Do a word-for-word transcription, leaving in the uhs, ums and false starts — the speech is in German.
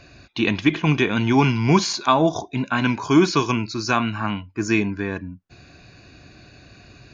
Die Entwicklung der Union muss auch in einem größeren Zusammenhang gesehen werden.